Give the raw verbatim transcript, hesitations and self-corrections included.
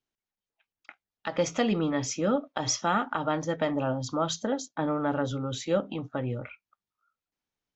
Aquesta eliminació es fa abans de prendre les mostres en una resolució inferior.